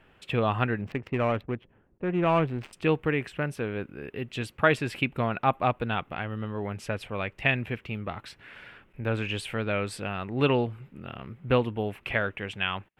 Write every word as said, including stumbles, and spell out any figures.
to one hundred sixty dollars, which thirty dollars is still pretty expensive. It, it just, prices keep going up, up, and up. I remember when sets were like ten, fifteen bucks. And those are just for those uh, little um, buildable characters now.